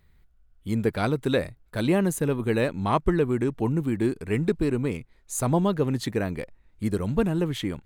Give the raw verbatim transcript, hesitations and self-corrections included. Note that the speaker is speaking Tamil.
இந்த காலத்துல கல்யாண செலவுகள மாப்பிள்ளை வீடு பொண்ணு வீடு ரெண்டு பேருமே சமமா கவனிச்சுக்கறாங்க, இது ரொம்ப நல்ல விஷயம்.